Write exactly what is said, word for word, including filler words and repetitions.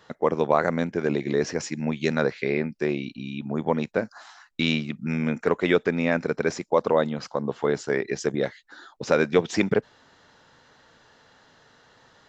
acuerdo vagamente de la iglesia así muy llena de gente y, y muy bonita. Y mm, creo que yo tenía entre tres y cuatro años cuando fue ese, ese viaje. O sea, yo siempre